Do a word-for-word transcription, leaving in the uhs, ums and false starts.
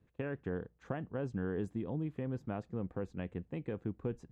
character. Trent Reznor is the only famous masculine person I can think of who puts